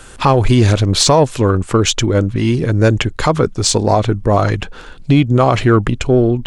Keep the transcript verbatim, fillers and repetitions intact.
How he had himself learned first to envy and then to covet this allotted bride need not here be told.